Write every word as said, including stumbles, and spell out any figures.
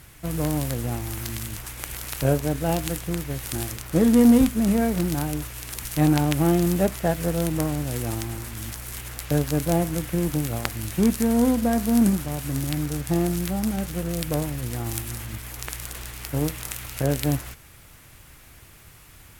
all around. There's a blackbird night. Will you meet me here tonight? And I'll wind up that little ball of yarn. There's a blackbird to the robin. Keep your old baboon bobbing and those hands on that little ball of yarn. Oh, there's a